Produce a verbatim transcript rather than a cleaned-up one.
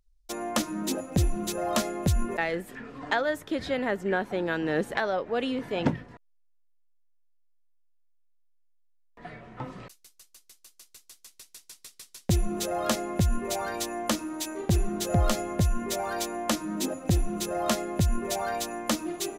Guys, Ella's kitchen has nothing on this. Ella, what do you think?